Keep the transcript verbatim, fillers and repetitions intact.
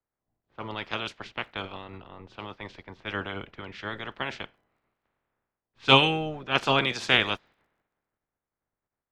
someone like Heather's perspective on, on some of the things to consider to, to ensure a good apprenticeship. So that's all I need to say. Let's